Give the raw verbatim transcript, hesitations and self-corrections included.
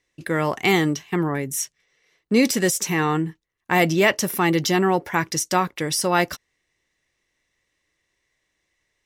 girl and hemorrhoids. New to this town, I had yet to find a general practice doctor, so I